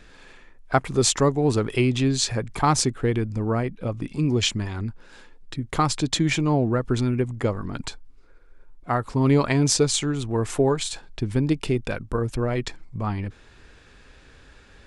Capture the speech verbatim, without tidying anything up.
After the struggles of ages had consecrated the right of the Englishman to constitutional representative government, our colonial ancestors were forced to vindicate that birthright by an